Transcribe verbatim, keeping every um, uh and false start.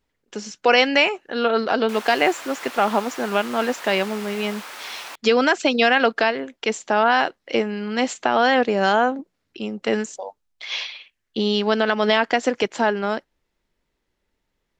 Entonces, por ende, lo- a los locales, los que trabajamos en el bar, no les caíamos muy bien. Llegó una señora local que estaba en un estado de ebriedad intenso. Y bueno, la moneda acá es el quetzal, ¿no?